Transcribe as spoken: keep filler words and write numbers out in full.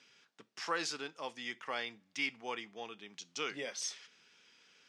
the president of the Ukraine did what he wanted him to do. Yes.